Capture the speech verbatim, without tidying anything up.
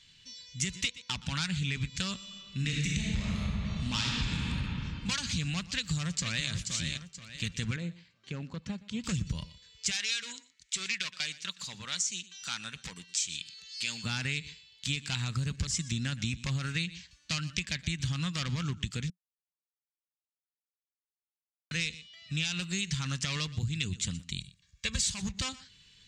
जेते आपणार हेले भी तो नेतिटा बड़ हिम्मत रे घर चले आछे केते बेले केउ कथा के कहिबो। चारियाडू चोरी डकायतर खबर आसी कान रे पडुछि। केउ गाँ रे किए काहा घरे पसी दिन दी पहर रे तंटी काटी धन दर्ब लुटी करी निया लगे धान चाउल बोही नेउछंती। तेबे सब तो